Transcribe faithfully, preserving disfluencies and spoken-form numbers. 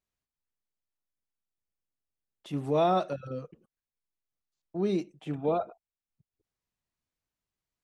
Tu vois, euh, oui, tu vois,